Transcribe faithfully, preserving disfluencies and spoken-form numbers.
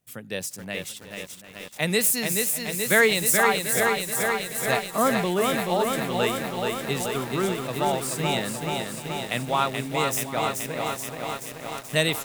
different destination. And this is, and this is and this very insightful. Very, very, that unbelief ultimately is the root of all sin and why we miss God's face. That if